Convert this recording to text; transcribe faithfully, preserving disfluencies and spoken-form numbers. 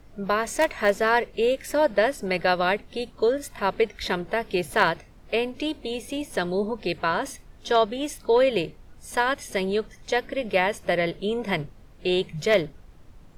बासठ हजार एक सौ दस मेगावाट की कुल स्थापित क्षमता के साथ एन टी पी सी समूह के पास चौबीस कोयले, सात संयुक्त चक्र गैस तरल ईंधन, एक जल